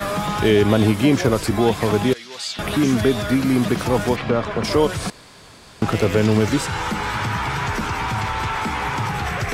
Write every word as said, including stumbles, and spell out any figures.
מנהיגים של הציבור החרדי היו עסוקים בדילים, בקרבות, בהכפשות. כתבנו מביס